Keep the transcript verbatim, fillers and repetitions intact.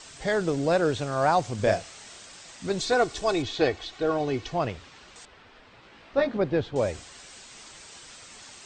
paired to the letters in our alphabet. But instead of twenty-six, there are only twenty. Think of it this way.